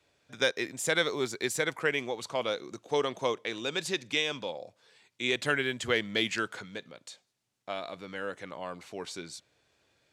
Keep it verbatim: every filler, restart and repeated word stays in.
that instead of it was instead of creating what was called a the quote unquote a limited gamble, he had turned it into a major commitment uh, of the American armed forces.